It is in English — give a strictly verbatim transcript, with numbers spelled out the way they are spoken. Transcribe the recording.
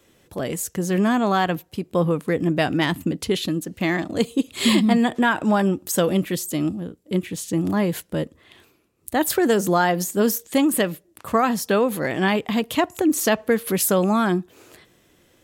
place, because there are not a lot of people who have written about mathematicians, apparently, mm-hmm. and not, not one so interesting, interesting life. But that's where those lives, those things have crossed over, and I, I kept them separate for so long.